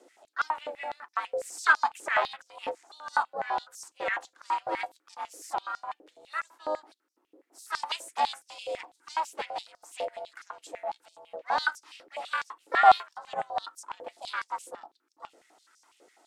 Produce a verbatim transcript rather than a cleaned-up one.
However, I'm so excited to have four worlds here to play with. It is so beautiful. So this is the first thing that you'll see when you come to the new world. We have five little worlds over here. This little